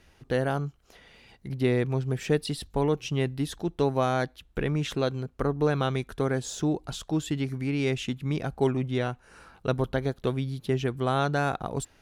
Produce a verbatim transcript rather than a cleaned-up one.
Terán, kde môžeme všetci spoločne diskutovať, premýšľať nad problémami, ktoré sú a skúsiť ich vyriešiť my ako ľudia, lebo tak, jak to vidíte, že vláda a os-